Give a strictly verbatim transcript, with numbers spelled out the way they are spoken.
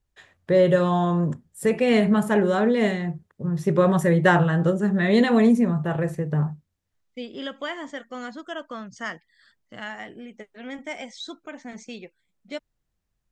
pero mm, sé que es más saludable mm, si podemos evitarla, entonces me viene buenísimo esta receta. Sí, y lo puedes hacer con azúcar o con sal. O sea, literalmente es súper sencillo.